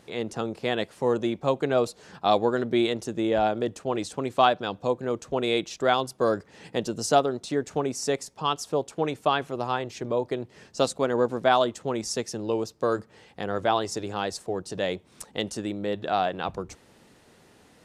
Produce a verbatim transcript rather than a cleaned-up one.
in Tunkhannock. For the Poconos, uh, we're going to be into the uh, mid twenties, twenty-five Mount Pocono, twenty-eight Stroudsburg, and to the southern tier twenty-six, Pottsville, twenty-five for the high in Shamokin, Susquehanna River Valley, twenty-six in Lewisburg, and our Valley City highs for today into the mid uh, and upper